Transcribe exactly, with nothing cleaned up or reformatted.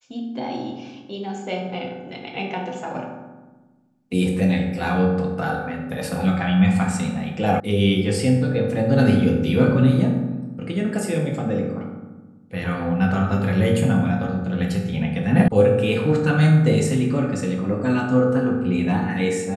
y, y no sé, me, me- me encanta el sabor. Diste en el clavo totalmente, eso es lo que a mí me fascina. Y claro, eh, yo siento que enfrento una disyuntiva con ella, porque yo nunca he sido muy fan del licor. Pero una torta tres leches, una buena torta tres leches tiene que tener. Porque justamente ese licor que se le coloca a la torta lo que le da a esa